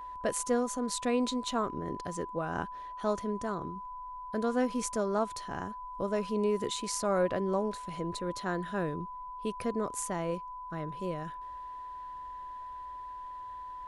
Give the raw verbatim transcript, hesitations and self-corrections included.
but still some strange enchantment, as it were, held him dumb, and although he still loved her, although he knew that she sorrowed and longed for him to return home, he could not say, "I am here."